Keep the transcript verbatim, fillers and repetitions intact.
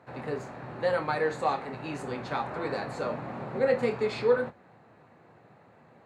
because then a miter saw can easily chop through that. So we're going to take this shorter